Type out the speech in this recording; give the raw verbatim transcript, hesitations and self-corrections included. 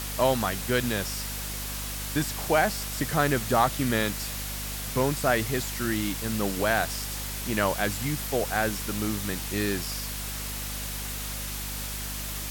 Oh my goodness. This quest to kind of document bonsai history in the West, you know, as youthful as the movement is,